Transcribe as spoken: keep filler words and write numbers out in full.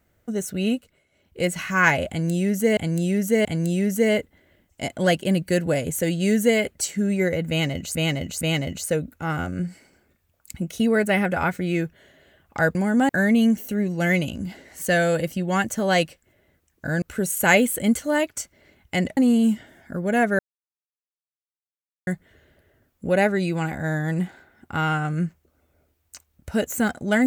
this week is high, and use it and use it and use it like in a good way. So use it to your advantage, advantage, advantage. So um, keywords I have to offer you are more money, earning through learning. So if you want to like earn precise intellect and money or whatever, whatever you want to earn, um, put some, learn